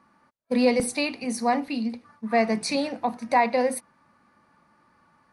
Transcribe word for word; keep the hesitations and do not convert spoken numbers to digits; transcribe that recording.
Real estate is one field where the chain of the titles